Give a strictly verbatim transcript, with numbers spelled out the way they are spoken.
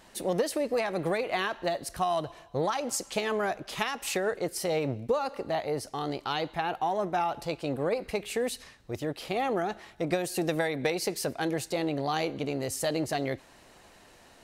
Well, this week we have a great app that's called Lights Camera Capture. It's a book that is on the iPad all about taking great pictures with your camera. It goes through the very basics of understanding light, getting the settings on your